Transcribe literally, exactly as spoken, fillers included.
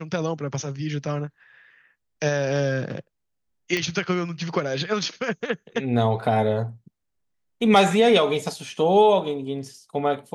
um telão pra passar vídeo e tal, né? É... E a gente tá que eu não tive coragem. Não, cara. E, mas e aí? Alguém se assustou? Alguém, ninguém, como é que